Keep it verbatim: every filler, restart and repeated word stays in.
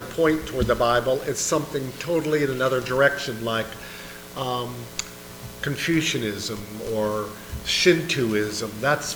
point toward the Bible. It's something totally in another direction, like um, Confucianism or Shintoism. That's